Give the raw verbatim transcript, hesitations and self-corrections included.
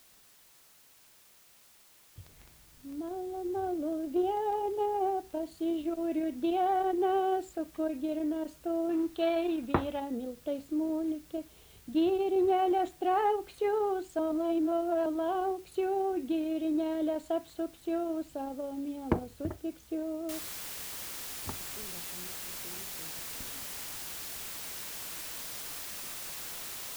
Malu, malu viena, pasižiūriu dieną, suku girnas tunkiai, vyra miltai smulkiai. Girnelės trauksiu, salainoje lauksiu, girnelės apsupsiu, savo mielą sutiksiu.